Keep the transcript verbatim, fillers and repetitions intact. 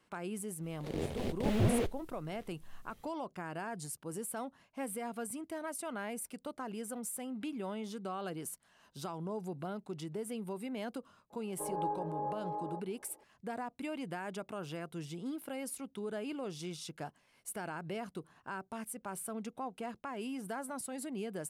Países membros do grupo se comprometem a colocar à disposição reservas internacionais que totalizam cem bilhões de dólares. Já o novo Banco de Desenvolvimento, conhecido como Banco do BRICS, dará prioridade a projetos de infraestrutura e logística. Estará aberto à participação de qualquer país das Nações Unidas,